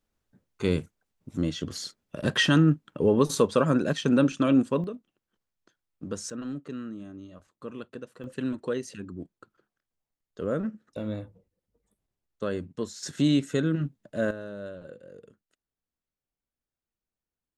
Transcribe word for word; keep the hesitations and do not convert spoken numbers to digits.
اوكي ماشي. بص اكشن، هو بص هو بصراحة الاكشن ده مش نوعي المفضل، بس انا ممكن يعني افكر لك كده في كام فيلم كويس يعجبوك. تمام. تمام. طيب بص في فيلم آه